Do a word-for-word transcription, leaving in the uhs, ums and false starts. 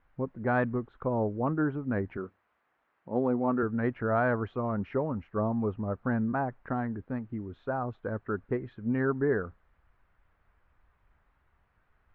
what the guidebooks call wonders of nature. The only wonder of nature I ever saw in Schoenstrom was my friend Mac trying to think he was soused after a case of near beer.